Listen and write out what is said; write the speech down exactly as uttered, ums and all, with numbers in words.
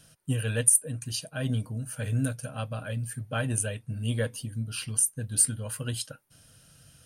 Ihre letztendliche Einigung verhinderte aber einen für beide Seiten negativen Beschluss der Düsseldorfer Richter.